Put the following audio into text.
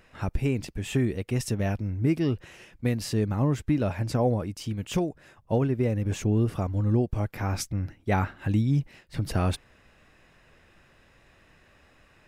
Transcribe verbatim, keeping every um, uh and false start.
har pænt besøg af gæsteværten Mikkel, mens Magnus Biller han tager over i time to og leverer en episode fra monologpodcasten Jeg har lige, som tager os